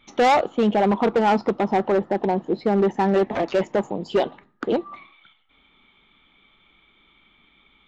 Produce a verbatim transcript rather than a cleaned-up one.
sin que a lo mejor tengamos que pasar por esta transfusión de sangre para que esto funcione, ¿sí?